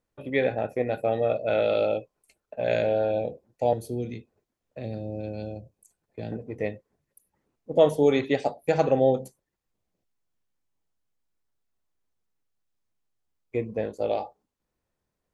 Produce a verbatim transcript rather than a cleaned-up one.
كبيرة احنا عارفينها، فاهمة؟ آه آه طعم سوري. آه يعني ايه تاني؟ وطعم سوري، في ح- في حضرموت. جدا بصراحة.